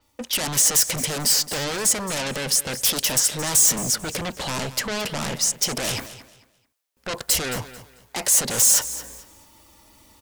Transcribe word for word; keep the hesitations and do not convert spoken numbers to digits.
Genesis contains stories and narratives that teach us lessons we can apply to our lives today. Book two, Exodus.